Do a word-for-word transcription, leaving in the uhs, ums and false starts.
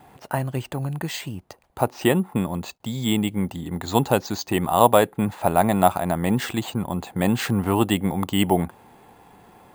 Einrichtungen geschieht. Patienten und diejenigen, die im Gesundheitssystem arbeiten, verlangen nach einer menschlichen und menschenwürdigen Umgebung.